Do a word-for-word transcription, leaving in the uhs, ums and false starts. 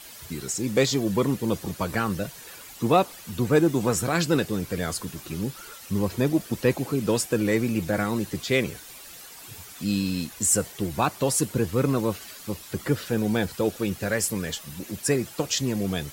и беше обърнато на пропаганда. Това доведе до възраждането на италианското кино, но в него потекоха и доста леви либерални течения. И за това то се превърна в, в такъв феномен, в толкова интересно нещо. Оцели точния момент.